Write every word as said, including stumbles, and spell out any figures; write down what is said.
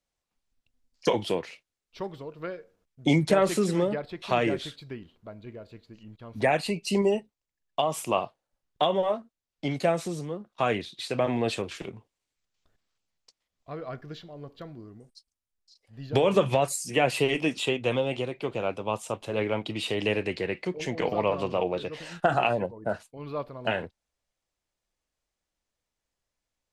Çok zor. Çok zor ve İmkansız gerçekçi mı? Gerçekçi Hayır. Gerçekçi değil. Bence gerçekçi değil. İmkansız. Gerçekçi mi? Asla. Ama imkansız mı? Hayır. İşte ben buna çalışıyorum. Abi arkadaşım anlatacağım bu durumu. Diyeceğim Bu arada WhatsApp ya şey de şey dememe gerek yok herhalde. WhatsApp, Telegram gibi şeylere de gerek yok. Çünkü onu orada da olacak. Aynen. Onu zaten anladım. Aynen.